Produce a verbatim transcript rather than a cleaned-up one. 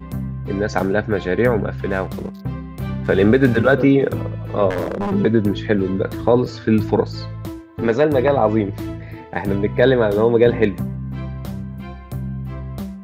الناس عاملاها في مشاريع ومقفلاها وخلاص. فالامبيدد دلوقتي اه الامبيدد مش حلو دلوقتي خالص في الفرص، مازال مجال عظيم، احنا بنتكلم عن ان هو مجال حلو.